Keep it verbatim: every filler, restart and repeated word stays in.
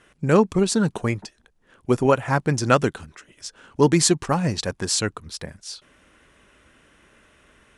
No person acquainted with what happens in other countries will be surprised at this circumstance.